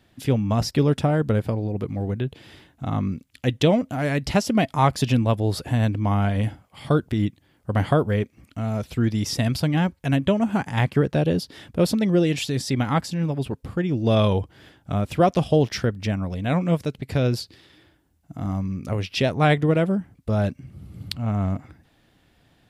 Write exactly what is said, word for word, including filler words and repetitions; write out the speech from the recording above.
feel muscular tired, but I felt a little bit more winded. Um, I don't, I, I tested my oxygen levels and my heartbeat or my heart rate uh, through the Samsung app, and I don't know how accurate that is, but it was something really interesting to see. My oxygen levels were pretty low uh, throughout the whole trip generally, and I don't know if that's because um, I was jet lagged or whatever, but uh,